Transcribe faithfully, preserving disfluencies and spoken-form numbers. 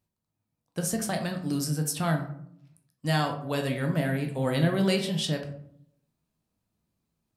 This excitement loses its charm. Now, whether you're married or in a relationship,